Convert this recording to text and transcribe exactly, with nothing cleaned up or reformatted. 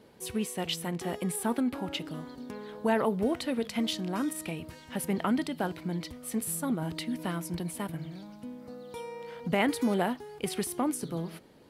Research Centre in southern Portugal, where a water retention landscape has been under development since summer two thousand seven. Bernd Muller is responsible